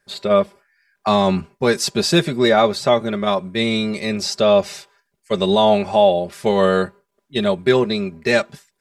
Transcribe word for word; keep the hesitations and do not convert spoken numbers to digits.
stuff. Um, but specifically, I was talking about being in stuff for the long haul, for, you know, building depth